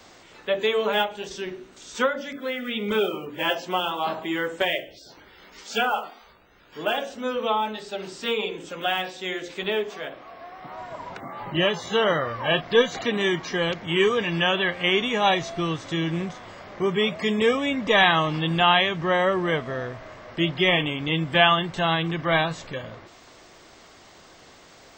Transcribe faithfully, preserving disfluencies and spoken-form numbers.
that they will have to sur surgically remove that smile off of your face. So, let's move on to some scenes from last year's canoe trip. Yes, sir. At this canoe trip, you and another eighty high school students will be canoeing down the Niobrara River, beginning in Valentine, Nebraska.